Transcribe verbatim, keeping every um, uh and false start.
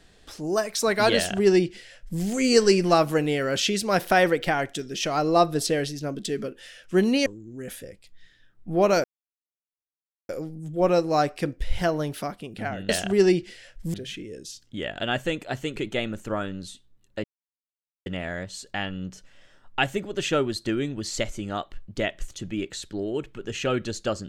complex. Like, I yeah. just really, really love Rhaenyra. She's my favorite character of the show. I love Viserys, he's number two, but Rhaenyra, horrific. What a, what a like compelling fucking character. Yeah. It's really, she is. Yeah, and I think I think at Game of Thrones, Daenerys, and I think what the show was doing was setting up depth to be explored, but the show just doesn't